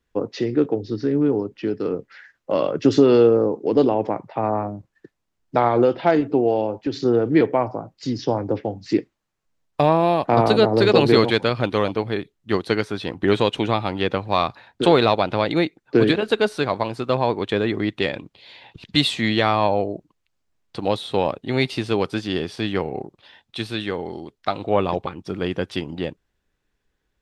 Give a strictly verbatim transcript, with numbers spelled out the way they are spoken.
呃前一个公司是因为我觉得，呃，就是我的老板他拿了太多就是没有办法计算的风险，哦哦，这他拿了很个这个东西，我觉多没有办法。得很多人都会有这个事情。比如说初创行业的话，作为对老板的话，因为我觉对得这个思考方式的话，我觉得有一点必须要怎么说？因为其实我自己也是有，就是有当过老板之类的经验。